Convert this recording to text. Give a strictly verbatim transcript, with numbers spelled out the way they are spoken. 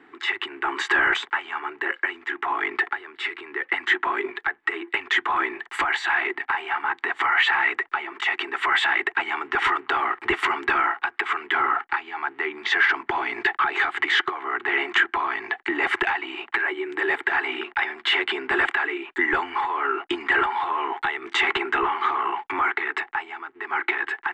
Checking downstairs. I am on their entry point. I am checking their entry point. At the entry point. Far side. I am at the far side. I am checking the far side. I am at the front door. The front door. At the front door. I am at the insertion point. I have discovered the entry point. Left alley. Trying the left alley. I am checking the left alley. Long hall. In the long hall. I am checking the long hall. Market. I am at the market. At